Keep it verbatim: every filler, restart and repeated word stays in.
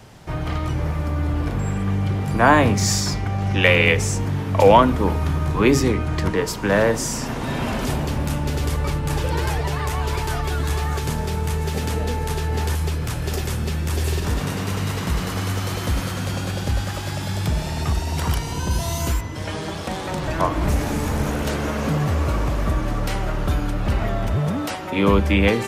Nice place. I want to visit to this place. U T S